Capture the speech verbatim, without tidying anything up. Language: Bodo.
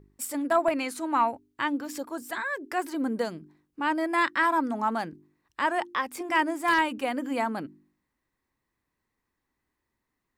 जों दावबायनाय समाव आं गोसोखौ जा गाज्रि मोनदों मानोना आराम नङामोन आरो आथिं गानो जायगायानो गैयामोन।